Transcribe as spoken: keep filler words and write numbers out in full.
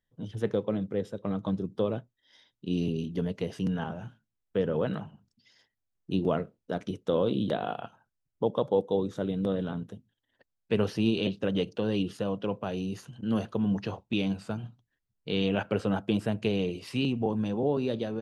ella se quedó con la empresa, con la constructora, y yo me quedé sin nada. Pero bueno, igual aquí estoy y ya poco a poco voy saliendo adelante. Pero sí, el trayecto de irse a otro país no es como muchos piensan. Eh, las personas piensan que sí, voy, me voy, allá